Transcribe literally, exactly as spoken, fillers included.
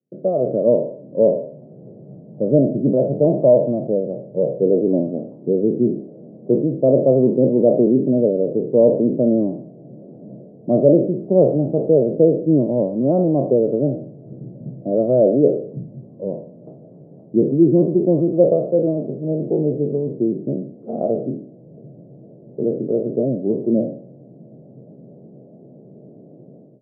Tá, ó, ó. Tá vendo? Isso aqui parece até um calço na pedra, ó. Se olhar de longe, ó. Você vê que foi fixado por causa do tempo, lugar turístico, né, galera? O pessoal pincha mesmo. Mas olha esses cortes nessa pedra, certinho, ó. Não é a mesma pedra, tá vendo? Ela vai ali, ó. Ó. E é tudo junto do conjunto daquelas pedras que eu falei no começo pra vocês, hein? Cara, aqui. Olha aqui, parece até um rosto, né?